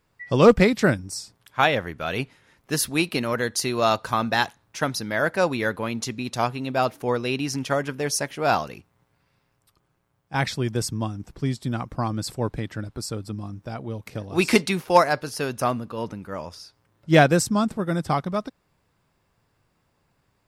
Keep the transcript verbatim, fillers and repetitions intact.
Hello, patrons. Hi, everybody. This week, in order to uh, combat Trump's America, we are going to be talking about four ladies in charge of their sexuality. Actually, this month. Please do not promise four patron episodes a month. That will kill us. We could do four episodes on the Golden Girls. Yeah, this month we're going to talk about the...